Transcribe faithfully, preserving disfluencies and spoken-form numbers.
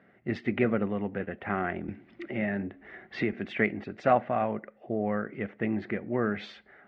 is to give it a little bit of time and see if it straightens itself out, or if things get worse,